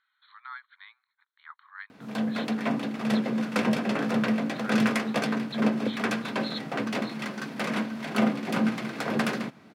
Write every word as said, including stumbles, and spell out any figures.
For an opening at the upper end of the mystery.